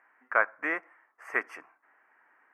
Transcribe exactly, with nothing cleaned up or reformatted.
Dikkatli seçin.